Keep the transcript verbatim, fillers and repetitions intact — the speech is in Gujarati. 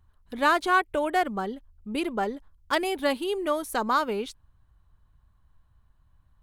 રાજા ટોડરમલ, બિરબલ અને રહીમનો સમાવેશ